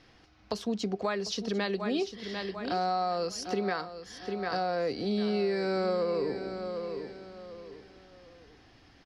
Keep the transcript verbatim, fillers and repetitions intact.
по сути, буквально с четырьмя людьми, э, с тремя, с тремя, э, и...